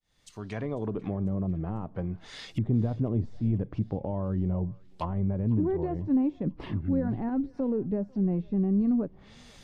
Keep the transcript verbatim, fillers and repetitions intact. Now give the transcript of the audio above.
We're getting a little bit more known on the map, and you can definitely see that people are, you know, buying that inventory. We're a destination. Mm-hmm. We're an absolute destination, and you know what?